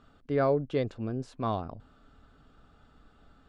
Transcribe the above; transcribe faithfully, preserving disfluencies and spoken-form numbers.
The old gentleman smiled.